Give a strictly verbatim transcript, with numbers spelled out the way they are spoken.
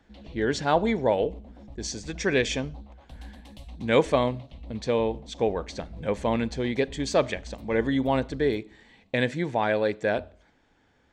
Here's how we roll. This is the tradition. No phone until schoolwork's done. No phone until you get two subjects done, whatever you want it to be. And if you violate that,